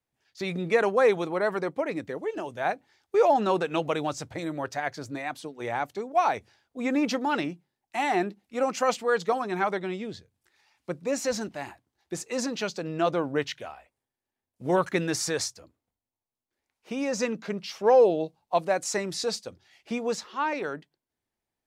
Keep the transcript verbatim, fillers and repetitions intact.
So you can get away with whatever they're putting it there. We know that. We all know that nobody wants to pay any more taxes than they absolutely have to. Why? Well, you need your money, and you don't trust where it's going and how they're going to use it. But this isn't that. This isn't just another rich guy working the system. He is in control of that same system. He was hired